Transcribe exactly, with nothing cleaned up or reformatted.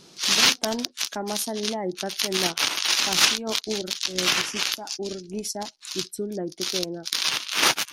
Bertan, Kama-Salila aipatzen da, pasio-ur edo bizitza-ur gisa itzul daitekeena.